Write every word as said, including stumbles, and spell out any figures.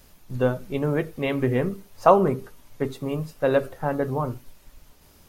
The Inuit named him "Salmik", which means "the left-handed one".